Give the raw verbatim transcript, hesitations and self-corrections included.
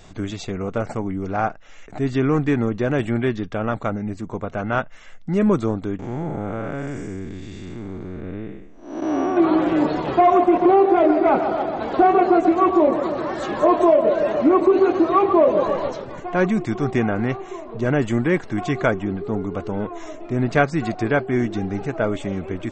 doji she roda sogu yu la de je londe no jana junre je talam kan ni su ko patana nyemo zon de sauti kuka ina sabata si oko oko yokuza si oko taju tu ton tenane jana junre tu che ka jun ton gu baton ten chapsi je tera pe jin de ta wo shin yu pe